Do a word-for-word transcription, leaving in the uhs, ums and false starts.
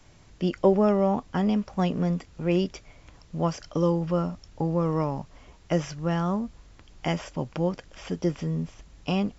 The overall unemployment rate was lower overall, as well as for both citizens and